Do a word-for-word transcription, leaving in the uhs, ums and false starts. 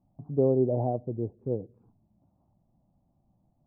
responsibility they have for this church.